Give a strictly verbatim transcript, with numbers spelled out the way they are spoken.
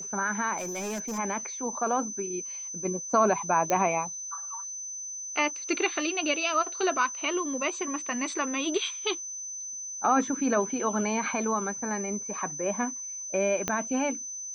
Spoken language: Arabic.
بنسمعها اللي هي فيها نكش وخلاص بي... بنتصالح بعدها يعني. آه، تفتكري خليني جريئة وادخل ابعتها له مباشر ما استناش لما يجي؟ اه شوفي لو في اغنية حلوة مثلا انت حباها، آه، ابعتيها له.